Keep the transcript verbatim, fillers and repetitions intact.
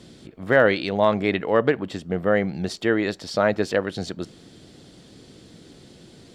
very elongated orbit, which has been very mysterious to scientists ever since it was